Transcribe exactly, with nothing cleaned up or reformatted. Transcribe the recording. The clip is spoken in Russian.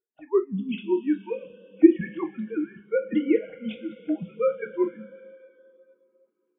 Сегодня ничего не знал. Я хочу показать два приятнейших способа, о которых